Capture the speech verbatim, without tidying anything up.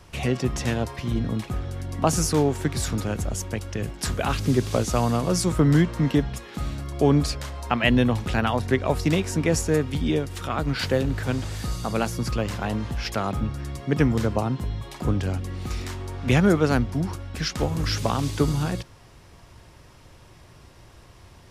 Kältetherapien und was es so für Gesundheitsaspekte zu beachten gibt bei Sauna, was es so für Mythen gibt und am Ende noch ein kleiner Ausblick auf die nächsten Gäste, wie ihr Fragen stellen könnt. Aber lasst uns gleich rein starten mit dem wunderbaren Gunther. Wir haben ja über sein Buch gesprochen, Schwarmdummheit.